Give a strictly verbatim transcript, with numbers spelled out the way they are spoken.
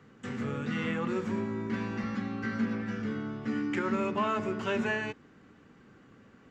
Souvenir de vous, que le brave prévert